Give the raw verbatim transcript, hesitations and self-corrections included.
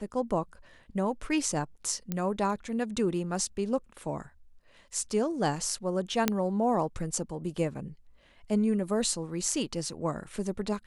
ethical book, no precepts, no doctrine of duty must be looked for. Still less will a general moral principle be given, an universal receipt, as it were, for the production